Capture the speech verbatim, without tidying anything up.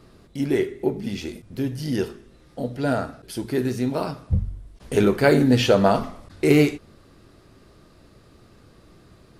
il est obligé de dire en plein Psuké des Zimra, Elokai Neshama, et